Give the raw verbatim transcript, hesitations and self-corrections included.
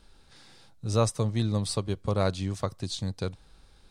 z Aston Villą sobie poradził faktycznie ten